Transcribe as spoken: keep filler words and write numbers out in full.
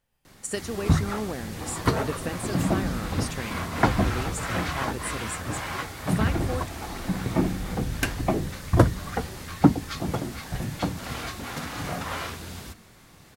Situational awareness and defensive firearms training for police and private citizens. Find Fort...